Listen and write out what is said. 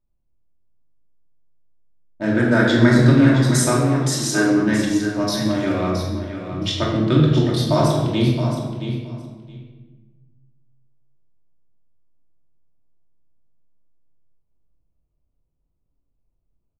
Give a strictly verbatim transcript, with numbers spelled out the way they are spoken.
É verdade, mas eu também acho que o mercado está precisando, né, de espaço maior. A gente está com tanto pouco espaço aqui.